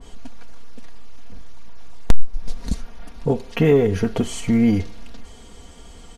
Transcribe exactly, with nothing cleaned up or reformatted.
Ok, je te suis.